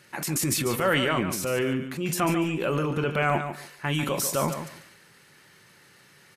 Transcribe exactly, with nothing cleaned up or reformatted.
acting since you were very young, so can you tell me a little bit about how you got started?